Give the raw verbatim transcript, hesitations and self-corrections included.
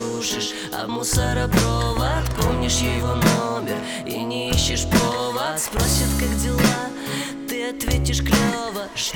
слушаешь а в мусоропровод. Помнишь его номер и не ищешь повод. Спросит, как дела, ты ответишь клёво.